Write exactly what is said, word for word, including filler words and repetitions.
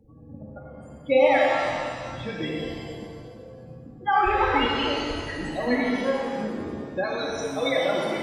Scared. Should be. No, you're crazy. That was, oh yeah, that was